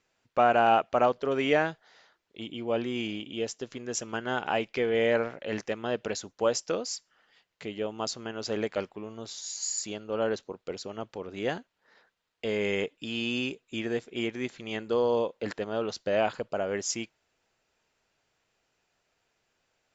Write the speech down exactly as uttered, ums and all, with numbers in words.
para, para otro día, i- igual y, y este fin de semana hay que ver el tema de presupuestos, que yo más o menos ahí le calculo unos cien dólares por persona por día, eh, y ir, def- ir definiendo el tema del hospedaje para ver si